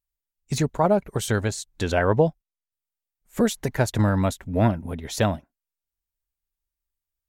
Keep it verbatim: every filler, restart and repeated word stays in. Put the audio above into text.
Is your product or service desirable? First, the customer must want what you're selling.